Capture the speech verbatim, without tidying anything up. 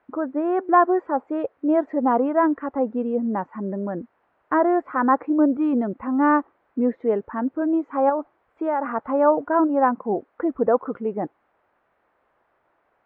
खौ जेब्लाबो सासे नेरसोनारि रां खाथायगिरि होनना सानदोंमोन आरो सानाखैमोन दि नोंथाङा मिउचुयेल फान्डफोरनि सायाव शेयार हाथायाव गावनि रांखौ खैफोदाव खोख्लैगोन।